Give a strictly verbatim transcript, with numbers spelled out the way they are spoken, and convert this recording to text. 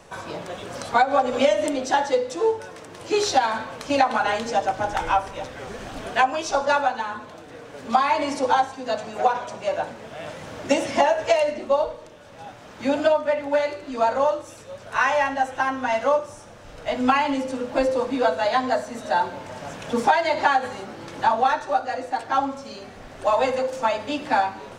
Kwa hivyo ni miezi michache tu, kisha kila mwananchi atapata afya. Na mwisho, Governor, mine is to ask you that we work together. This healthcare is devolved. You know very well your roles. I understand my roles. And mine is to request of you as a younger sister, tufanye kazi na watu wa Garissa County waweze kufaidika